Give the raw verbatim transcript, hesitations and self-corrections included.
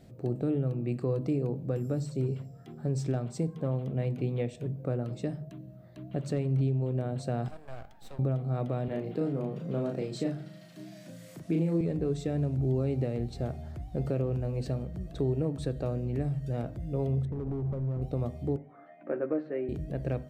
putol ng bigote o balbas si Hans Langsit noong nineteen years old pa lang siya. At sa hindi mo naasahan na sobrang haba na nito noong namatay siya. Biniuwian daw siya ng buhay dahil sa nagkaroon ng isang sunog sa taon nila na noong sinubukan niyang tumakbo palabas ay natrap